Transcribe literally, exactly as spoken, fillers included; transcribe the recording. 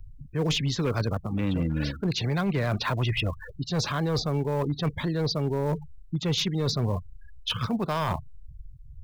백오십이 석을 가져갔단 말이죠. 그런데 재미난 게 잘 보십시오. 이천사 년 선거, 이천팔 년 선거, 이천십이 년 선거 전부 다